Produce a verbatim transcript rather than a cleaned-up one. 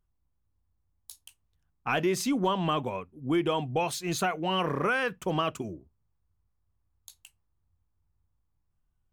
I dey see one maggot wey don burst inside one red tomato.